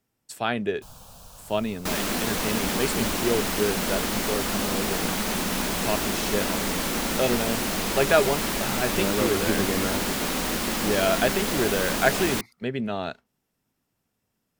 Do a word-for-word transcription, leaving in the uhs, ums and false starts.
find it funny and like entertaining. It makes me feel good that people are coming over and talking shit on me. I don't know. Like that one, I think yeah, I you were there. Yeah, I think you were there. Actually, maybe not.